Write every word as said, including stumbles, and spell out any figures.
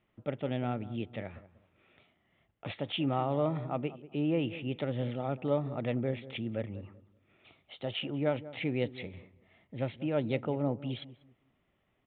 Proto nenávidí jitra. A stačí málo, aby i jejich jitro zezlátlo a den byl stříbrný. Stačí udělat tři věci. Zaspívat děkovnou píseň